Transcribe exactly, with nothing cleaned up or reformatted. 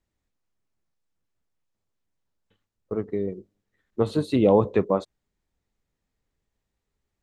Porque no sé si a vos te pasa.